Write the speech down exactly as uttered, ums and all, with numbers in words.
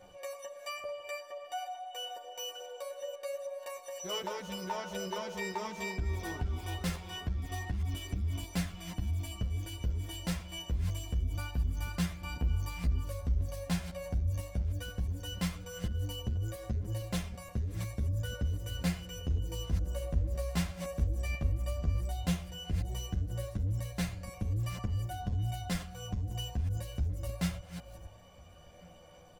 Nothing, nothing, nothing, nothing.